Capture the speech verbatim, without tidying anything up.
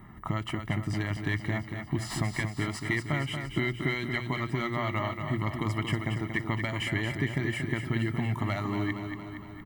csökkent az értéke huszonkettőhöz képest. Ők gyakorlatilag arra hivatkozva csökkentették a belső értékelésüket, hogy ők a munkavállalói